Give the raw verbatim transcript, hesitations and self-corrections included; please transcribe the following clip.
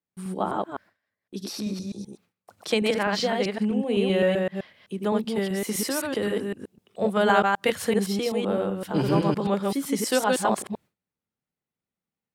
Waouh! Et qui, qui interagit avec nous. Et, euh, et donc, euh, c'est sûr qu'on va la personnifier, on va faire de l'anthropomorphie, c'est sûr à cent pour cent.